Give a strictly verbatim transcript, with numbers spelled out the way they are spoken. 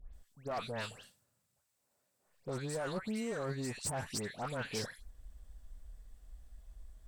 drop down. So is he got look at you or is he past me? I'm not sure.